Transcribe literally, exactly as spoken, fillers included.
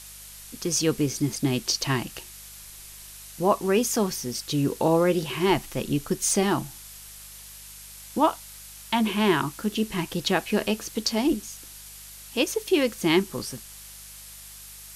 does your business need to take? What resources do you already have that you could sell? What and how could you package up your expertise? Here's a few examples of